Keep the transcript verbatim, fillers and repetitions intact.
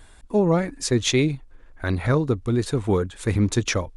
"All right," said she, and held a billet of wood for him to chop.